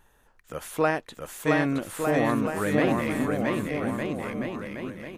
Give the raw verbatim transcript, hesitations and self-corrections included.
The flat, the thin form remaining, remaining, remaining, remaining.